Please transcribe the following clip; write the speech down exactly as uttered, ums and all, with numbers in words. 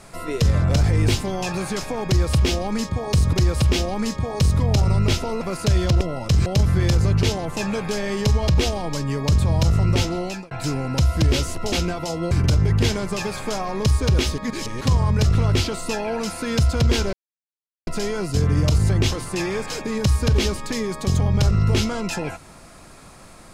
The haze forms as your phobia swarm. He pulls be a swarm. He pulls scorn on the full of a say you want. More fears are drawn from the day you were born. When you were torn from the womb, the doom of fear spawn never won. The beginnings of his foul lucidity. Calmly clutch your soul and seize timidity. His idiosyncrasies, the insidious tease to torment the mental.